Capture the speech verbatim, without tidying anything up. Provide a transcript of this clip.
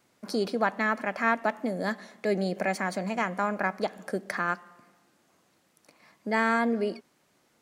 คีที่วัดหน้าพระธาตุวัดเหนือโดยมีประชาชนให้การต้อนรับอย่างคึกคักด้านวิ